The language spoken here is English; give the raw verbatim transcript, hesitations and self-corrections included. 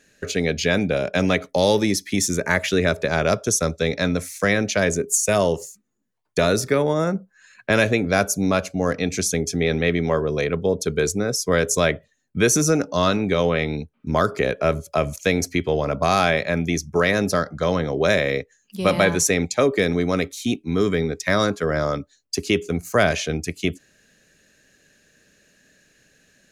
agenda. And like all these pieces actually have to add up to something. And the franchise itself does go on. And I think that's much more interesting to me and maybe more relatable to business, where it's like, this is an ongoing market of of things people want to buy, and these brands aren't going away. Yeah. But by the same token, we want to keep moving the talent around to keep them fresh and to keep